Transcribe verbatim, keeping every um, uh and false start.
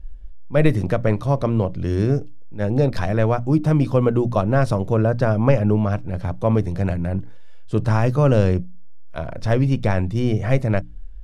ไม่ได้ถึงกับเป็นข้อกำหนดหรือเงื่อนไขอะไรว่าอุ๊ยถ้ามีคนมาดูก่อนหน้าสองคนแล้วจะไม่อนุมัตินะครับก็ไม่ถึงขนาดนั้นสุดท้ายก็เลยใช้วิธีการที่ให้ธนาคาร